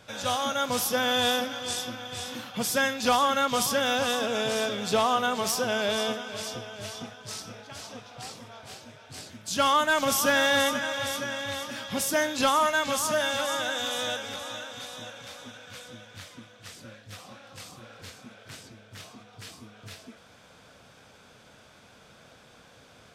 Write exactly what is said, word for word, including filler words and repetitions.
جانم حسین حسین جانم حسین جانم حسین جانم حسین حسین جانم حسین